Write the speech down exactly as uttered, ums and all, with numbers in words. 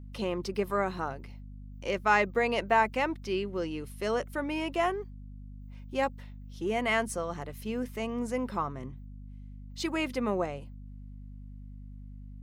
came to give her a hug. "If I bring it back empty, will you fill it for me again?" Yep, he and Ansel had a few things in common. She waved him away.